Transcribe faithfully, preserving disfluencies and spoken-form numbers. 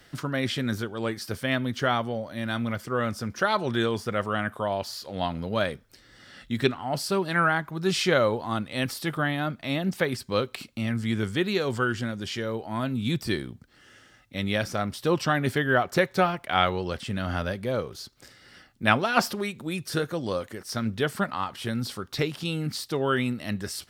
information as it relates to family travel, and I'm going to throw in some travel deals that I've ran across along the way. You can also interact with the show on Instagram and Facebook and view the video version of the show on YouTube. And yes, I'm still trying to figure out TikTok. I will let you know how that goes. Now, last week we took a look at some different options for taking, storing, and dis-